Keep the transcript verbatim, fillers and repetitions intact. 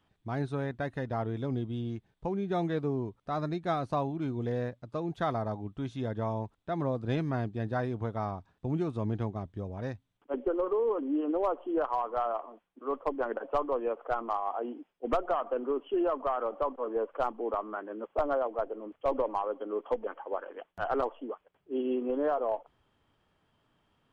မိုင်းဆွဲတိုက်ခိုက်တာတွေလုပ်နေပြီးဘုန်းကြီးကျောင်းကဲ့သို့သာသနိကအဆောက်အဦတွေကိုလည်းအသုံးချလာတာကိုတွေ့ရှိရကြောင်းတပ်မတော်သတင်းမှန်ပြန်ကြားရေးအဖွဲ့ကဗိုလ်မှူးချုပ်ဇော်မင်းထွန်းကပြောပါတယ်ကျွန်တော်တို့ရင်တော့ရှိရဟာကတို့ထုတ်ပြန်ကြကြောက်တော်ရဲစခန်းမှာအဲဒီဘက်ကကျွန်တော်ရှစ်ယောက်ကတော့ကြောက်တော်ရဲစခန်းပို့တာမှန်တယ်၂၅ယောက်ကကျွန်တော်ကြောက်တော်မှာပဲကျွန်တော်ထုတ်ပြန်ထားပါတယ်ဗျအဲ့လောက်ရှိပါတယ်ဒီနည်းနည်းကတော့